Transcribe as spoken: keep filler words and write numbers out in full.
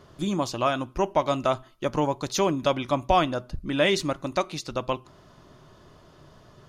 viimasele ajanud propaganda ja provokatsioonide abil kampaaniat, mille eesmärk on takistada palk